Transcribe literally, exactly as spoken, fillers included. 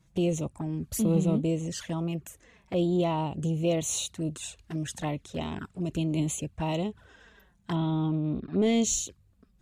peso ou com pessoas uhum. obesas, realmente aí há diversos estudos a mostrar que há uma tendência para, um, mas